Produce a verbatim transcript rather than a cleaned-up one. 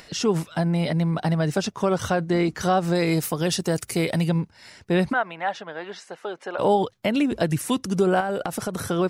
שוב, אני, אני, אני מעדיפה שכל אחד יקרא ויפרש את זה, כי אני גם באמת מאמינה שמרגע שספר יוצא לאור, אין לי עדיפות גדולה על אף אחד אחר